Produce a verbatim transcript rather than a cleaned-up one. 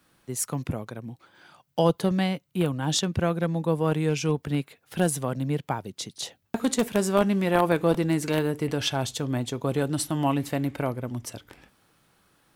radijskom programu. O tome je u našem programu govorio župnik fra Zvonimir Pavičić. Kako će, fra Zvonimire, ove godine izgledati došašće u Međugorju, odnosno molitveni program u crkvi?